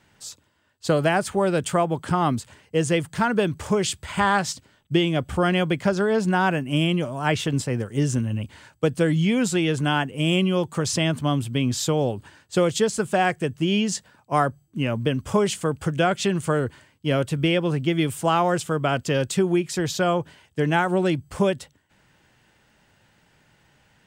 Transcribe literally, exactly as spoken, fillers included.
So that's where the trouble comes, is they've kind of been pushed past being a perennial because there is not an annual, I shouldn't say there isn't any, but there usually is not annual chrysanthemums being sold. So it's just the fact that these are, you know, been pushed for production for, you know, to be able to give you flowers for about uh, two weeks or so. They're not really put